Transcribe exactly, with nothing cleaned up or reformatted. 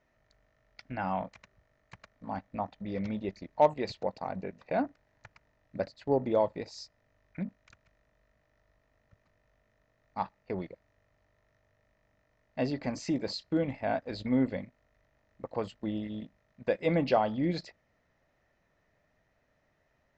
Now, it might not be immediately obvious what I did here, but it will be obvious. Hmm? Ah, here we go. As you can see, the spoon here is moving because we the image I used